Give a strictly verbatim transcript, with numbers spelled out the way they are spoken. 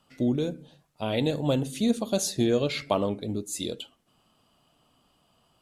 Spule eine um ein Vielfaches höhere Spannung induziert.